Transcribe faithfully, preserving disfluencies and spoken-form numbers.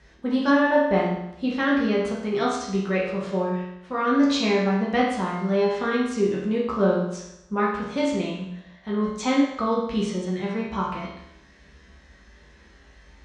When he got out of bed, he found he had something else to be grateful for, for on the chair by the bedside lay a fine suit of new clothes, marked with his name, and with ten gold pieces in every pocket.